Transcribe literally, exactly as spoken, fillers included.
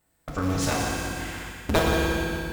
for myself.